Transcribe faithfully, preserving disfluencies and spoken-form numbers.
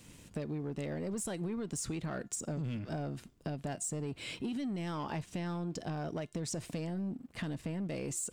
that we were there. And it was like we were the sweethearts of mm-hmm. of, of that city. Even now, I found uh, like there's a fan kind of fan base